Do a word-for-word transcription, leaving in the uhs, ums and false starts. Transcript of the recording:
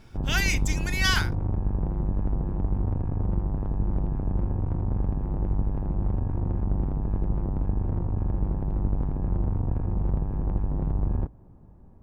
เฮ้ยจริงไหมเนี่ย